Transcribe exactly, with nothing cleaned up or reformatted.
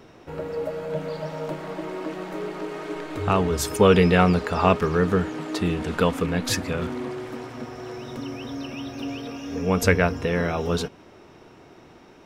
I was floating down the Cahaba River to the Gulf of Mexico. Once I got there, I wasn't